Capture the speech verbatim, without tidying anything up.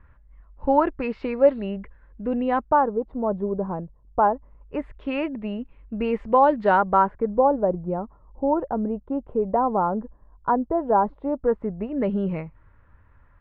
ਹੋਰ ਪੇਸ਼ੇਵਰ ਲੀਗ ਦੁਨੀਆ ਭਰ ਵਿੱਚ ਮੌਜੂਦ ਹਨ, ਪਰ ਇਸ ਖੇਡ ਦੀ ਬੇਸਬਾਲ ਜਾਂ ਬਾਸਕਟਬਾਲ ਵਰਗੀਆਂ ਹੋਰ ਅਮਰੀਕੀ ਖੇਡਾਂ ਵਾਂਗ ਅੰਤਰਰਾਸ਼ਟਰੀ ਪ੍ਰਸਿੱਧੀ ਨਹੀਂ ਹੈ।